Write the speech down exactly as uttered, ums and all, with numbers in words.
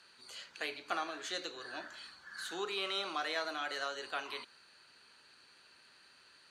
Right, இப்போ நம்ம விஷயத்துக்கு வருவோம். சூரியனே மறையாத நாடு ஏதாவது இருக்கான்னு கேட்டி